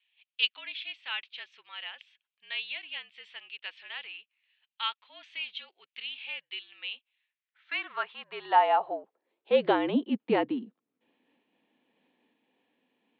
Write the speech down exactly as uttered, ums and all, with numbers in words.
एकोणीसशे साठच्या सुमारास नय्यर यांचे संगीत असणारे आँखों से जो उतरी है दिल में, फिर वही दिल लाया हो हे गाणे इत्यादी.